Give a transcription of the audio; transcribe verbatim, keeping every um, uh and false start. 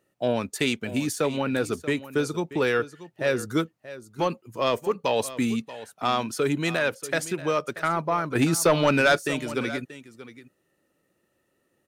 on tape, and he's someone that's a big physical player, has good fun, uh, football speed. Um, so he may not have tested well at the combine, but he's someone that I think is going to get.